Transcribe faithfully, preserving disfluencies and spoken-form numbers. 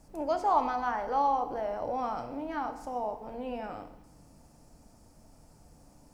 หนูก็สอบมาหลายรอบแล้วอ่ะไม่อยากสอบแล้วเนี่ย